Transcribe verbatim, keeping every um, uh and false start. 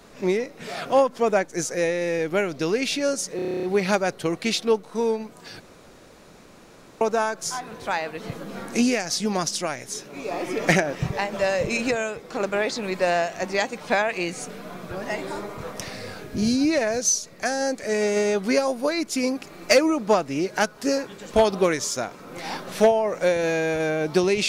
Our product is uh, very delicious. Uh, we have a Turkish lokum products. I will try everything. Yes, you must try it. Yes. And uh, your collaboration with the Adriatic Fair is yes, and uh, we are waiting everybody at the Podgorica for uh, delicious